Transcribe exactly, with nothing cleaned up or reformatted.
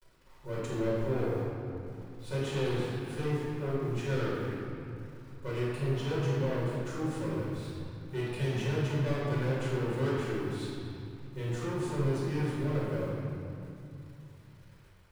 or to uphold, such as faith, hope, and charity. But it can judge about truthfulness. It can judge about the natural virtues, and truthfulness is one of them.